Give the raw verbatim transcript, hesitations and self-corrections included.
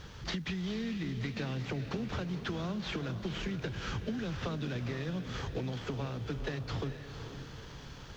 Multiplier les déclarations contradictoires sur la poursuite ou la fin de la guerre, on en saura peut-être